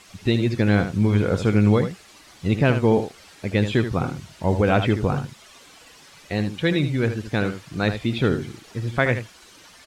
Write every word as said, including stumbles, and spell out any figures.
think it's gonna move a certain way, and you kind of go against your plan or without your plan. And TradingView has this kind of nice feature. It's in fact